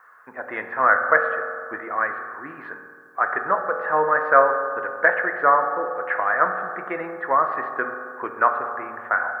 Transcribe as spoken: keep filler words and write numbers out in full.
At the entire question with the eyes of reason, I could not but tell myself that a better example of a triumphant beginning to our system could not have been found.